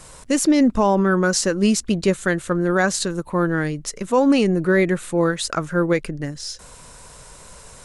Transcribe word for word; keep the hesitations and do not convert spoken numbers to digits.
This Min Palmer must at least be different from the rest of the Cornroids, if only in the greater force of her wickedness.